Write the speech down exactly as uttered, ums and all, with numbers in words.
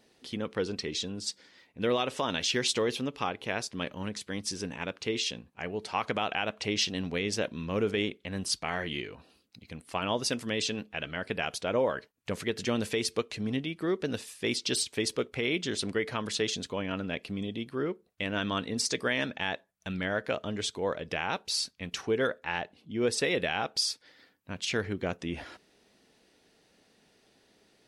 keynote presentations, and they're a lot of fun. I share stories from the podcast and my own experiences in adaptation. I will talk about adaptation in ways that motivate and inspire you. You can find all this information at america adapts dot org. Don't forget to join the Facebook community group and the Face Just Facebook page. There's some great conversations going on in that community group. And I'm on Instagram at America underscore adapts and Twitter at U S A adapts. Not sure who got the